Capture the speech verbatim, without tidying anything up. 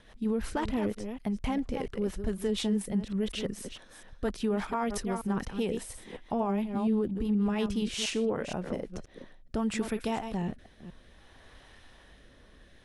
You were flattered and tempted with positions and riches, but your heart was not his, or you would be mighty sure of it. Don't you forget that.